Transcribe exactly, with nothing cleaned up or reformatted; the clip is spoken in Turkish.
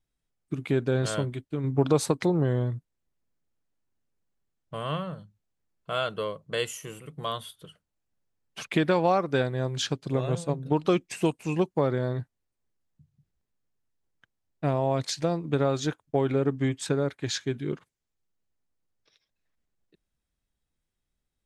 Türkiye'de en son Evet. gittim. Burada satılmıyor yani. Ha. Ha doğru. beş yüzlük Monster. Türkiye'de vardı yani yanlış Var hatırlamıyorsam. mıydı? Burada üç yüz otuzluk var yani. Yani o açıdan birazcık boyları büyütseler keşke diyorum.